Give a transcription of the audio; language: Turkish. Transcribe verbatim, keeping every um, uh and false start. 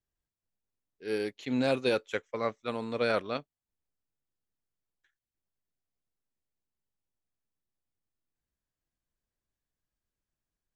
Ee, kim nerede yatacak falan filan onları ayarla.